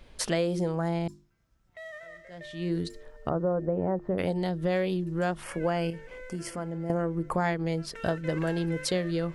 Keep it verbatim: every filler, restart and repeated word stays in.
slaves in land, and thus used. Although they answer in a very rough way these fundamental requirements of the money material,